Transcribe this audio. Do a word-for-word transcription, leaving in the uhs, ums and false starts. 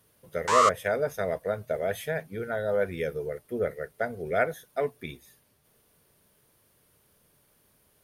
Moltes rebaixades a la planta baixa i una galeria d'obertures rectangulars al pis.